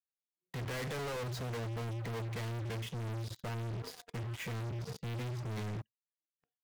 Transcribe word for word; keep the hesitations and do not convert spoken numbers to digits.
The title also refers to a Can Fiction science fiction series named